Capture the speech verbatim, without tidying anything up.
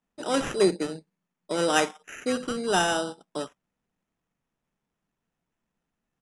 or sleeping, or like seeking love or